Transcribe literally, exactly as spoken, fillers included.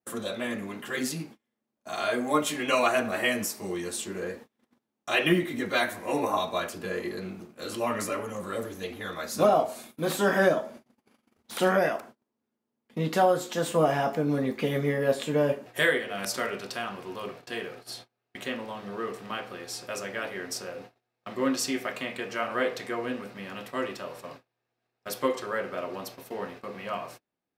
for that man who went crazy. I want you to know I had my hands full yesterday. I knew you could get back from Omaha by today, and as long as I went over everything here myself. Well, Mister Hale. Mister Hale. Can you tell us just what happened when you came here yesterday? Harry and I started to town with a load of potatoes. We came along the road from my place as I got here and said, I'm going to see if I can't get John Wright to go in with me on a party telephone. I spoke to Wright about it once before and he put me off.